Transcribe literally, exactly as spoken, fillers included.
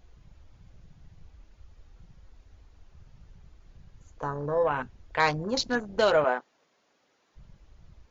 Столова. Конечно, здорово.